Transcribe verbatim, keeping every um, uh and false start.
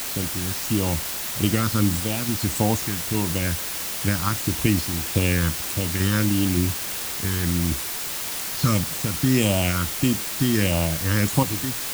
som det er ti år. Og det gør sådan en verden til forskel på, hvad, hvad aktieprisen kan, kan være lige nu. Øhm, så, så det er, det, det er, jeg tror, det er det.